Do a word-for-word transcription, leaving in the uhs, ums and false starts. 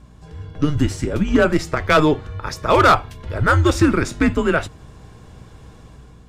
donde se había destacado hasta ahora, ganándose el respeto de las